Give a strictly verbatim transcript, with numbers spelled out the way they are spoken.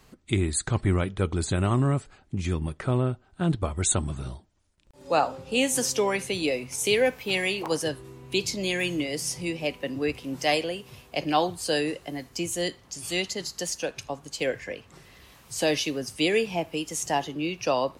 is copyright Douglas N. Arnaroff, Jill McCullough and Barbara Somerville. Well, here's the story for you. Sarah Perry was a veterinary nurse who had been working daily at an old zoo in a desert, deserted district of the Territory. So she was very happy to start a new job